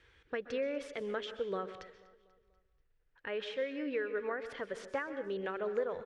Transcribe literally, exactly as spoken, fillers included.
My dearest and much beloved, I assure you your remarks have astounded me not a little.